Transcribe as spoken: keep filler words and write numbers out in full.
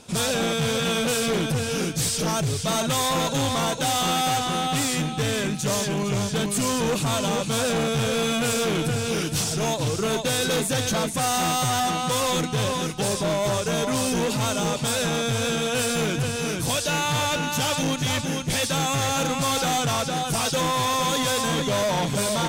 کربلا اومدن این دل جامونده تو حرمه قرار دل ز کفن برده غبار رو حرمه خودم جوونی پدر مادرم فدای نگاه